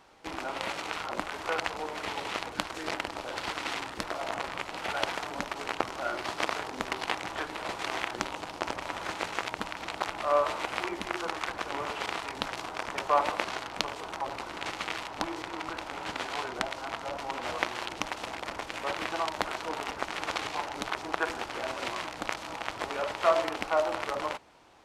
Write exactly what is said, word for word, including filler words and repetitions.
We are starting to have